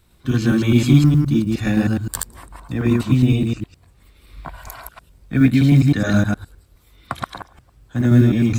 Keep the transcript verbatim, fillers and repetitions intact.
It was amazing detail. Every teenage, every teenage, uh, I know it is